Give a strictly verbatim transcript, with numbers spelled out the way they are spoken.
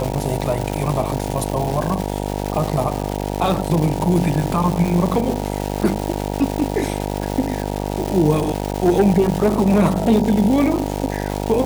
مثلا يطلع يرد على حد في الفصل اول مره، اطلع اطلب الكود اللي تعرف منه رقمه واقوم جايب رقمه على تليفونه واقوم